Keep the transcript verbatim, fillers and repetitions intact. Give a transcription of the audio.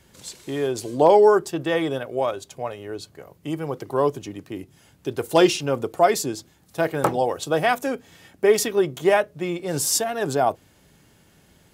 is lower today than it was twenty years ago. Even with the growth of G D P, the deflation of the prices taking them lower. So they have to basically get the incentives out.